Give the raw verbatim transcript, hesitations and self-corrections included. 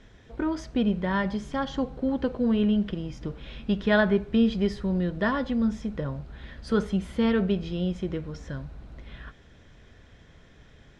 prosperidade se acha oculta com ele em Cristo e que ela depende de sua humildade e mansidão, sua sincera obediência e devoção.